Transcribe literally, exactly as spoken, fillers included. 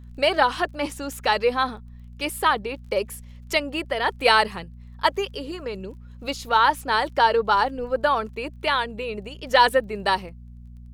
ਮੈਂ ਰਾਹਤ ਮਹਿਸੂਸ ਕਰ ਰਿਹਾ ਹਾਂ ਕੀ ਸਾਡੇ ਟੈਕਸ ਚੰਗੀ ਤਰ੍ਹਾਂ ਤਿਆਰ ਹਨ, ਅਤੇ ਇਹ ਮੈਨੂੰ ਵਿਸ਼ਵਾਸ ਨਾਲ ਕਾਰੋਬਾਰ ਨੂੰ ਵਧਾਉਣ 'ਤੇ ਧਿਆਨ ਦੇਣ ਦੀ ਇਜਾਜ਼ਤ ਦਿੰਦਾ ਹੈ।